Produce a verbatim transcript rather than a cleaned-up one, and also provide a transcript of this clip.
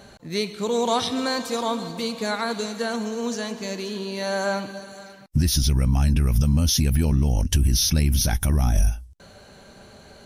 ذكر رحمة ربك عبده زكريا. This is a reminder of the mercy of your Lord to his slave Zechariah.